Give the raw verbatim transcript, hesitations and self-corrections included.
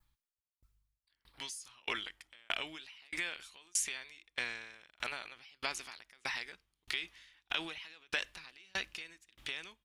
بص هقولك، آه، اول حاجه خالص يعني آه، انا انا بحب اعزف على كذا حاجه. اوكي. اول حاجه بدات عليها كانت البيانو.